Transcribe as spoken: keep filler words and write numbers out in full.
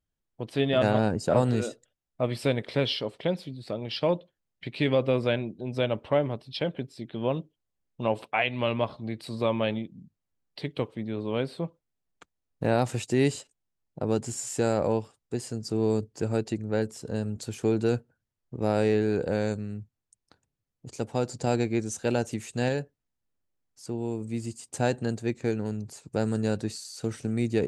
Vor zehn Jahren hat, Ja, ich auch hatte, nicht. habe ich seine Clash of Clans Videos angeschaut. Piqué war da sein, in seiner Prime, hat die Champions League gewonnen. Und auf einmal machen die zusammen ein TikTok-Video, so weißt du? Ja, verstehe ich. Aber das ist ja auch ein bisschen so der heutigen Welt ähm, zur Schulde, weil ähm, ich glaube, heutzutage geht es relativ schnell, so wie sich die Zeiten entwickeln und weil man ja durch Social Media